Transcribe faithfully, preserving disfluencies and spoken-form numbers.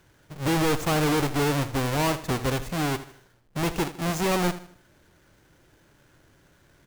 we will find a way to get in if we want to, but if you make it easy on the